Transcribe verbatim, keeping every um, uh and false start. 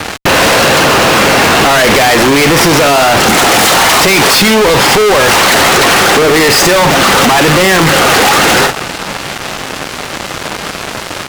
Alright guys, we, this is uh, take two of four. We're over here still by the dam.